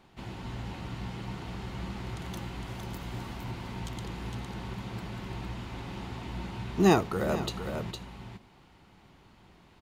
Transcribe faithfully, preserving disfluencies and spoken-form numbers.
Now grabbed. Now grabbed.